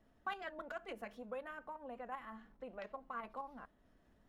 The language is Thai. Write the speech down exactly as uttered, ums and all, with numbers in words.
ไม่งั้นมึงก็ติดสคริปต์ไว้หน้ากล้องเลยก็ได้อะติดไว้ตรงปลายกล้องอะ